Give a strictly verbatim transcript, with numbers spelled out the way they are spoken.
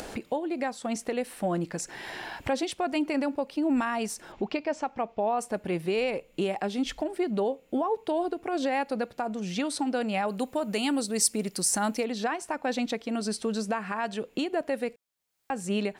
ou ligações telefônicas. Para a gente poder entender um pouquinho mais o que, que essa proposta prevê, a gente convidou o autor do projeto, o deputado Gilson Daniel, do Podemos do Espírito Santo, e ele já está com a gente aqui nos estúdios da rádio e da T V Brasília.